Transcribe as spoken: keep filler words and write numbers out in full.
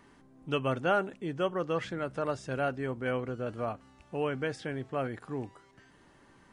Dobar dan i dobrodošli na talase Radio Beograda dva. Ovo je beskrajni plavi krug.